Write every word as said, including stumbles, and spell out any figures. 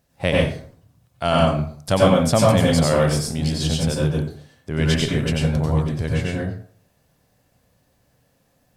hey, um, someone, some famous artist, musician said that the rich get richer and the poor get the picture.